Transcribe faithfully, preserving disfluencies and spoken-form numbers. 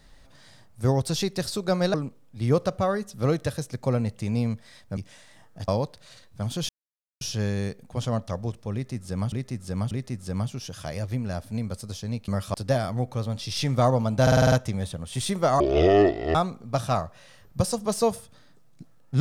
והוא רוצה שיתייחסו גם אליו להיות הפריץ, ולא להתייחס לכל הנתינים. ואני חושב שכמו שאמרת, תרבות פוליטית, זה משהו פוליטית, זה משהו פוליטית, זה משהו שחייבים להפנים בצד השני, כי מרחב, אתה יודע, אמרו כל הזמן, שישים וארבעה מנדטים יש לנו, שישים וארבעה, עם בחר. בסוף בסוף,